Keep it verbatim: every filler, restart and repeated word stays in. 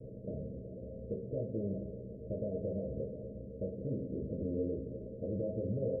The second about the habit of peace is to be released. And that is more.